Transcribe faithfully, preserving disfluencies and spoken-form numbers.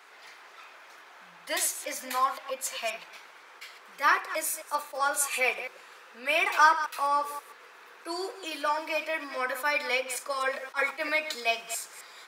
This is not its head. That is a false head made up of two elongated modified legs called ultimate legs.